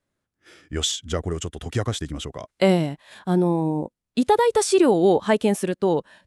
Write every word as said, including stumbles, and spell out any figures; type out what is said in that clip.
よし、じゃあこれをちょっと解き明かしていきましょうか。ええ、あのー、いただいた資料を拝見すると、